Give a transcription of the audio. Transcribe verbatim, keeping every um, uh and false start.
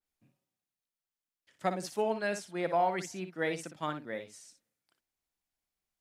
From his fullness we have all received grace upon grace.